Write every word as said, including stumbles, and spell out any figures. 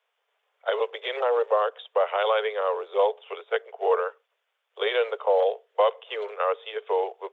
I will begin my remarks by highlighting our results for the second quarter. Later in the call, Bob Kuhn, our C F O, will